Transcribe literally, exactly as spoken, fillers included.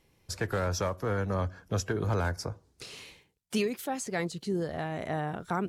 skal gøres op, når, når støvet har lagt sig. Det er jo ikke første gang, Tyrkiet er, er ramt